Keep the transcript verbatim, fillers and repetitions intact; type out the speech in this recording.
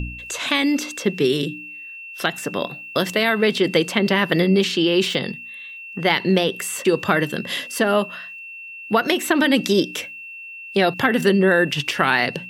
tend to be flexible. If they are rigid, they tend to have an initiation that makes you a part of them. So what makes someone a geek? You know, part of the nerd tribe.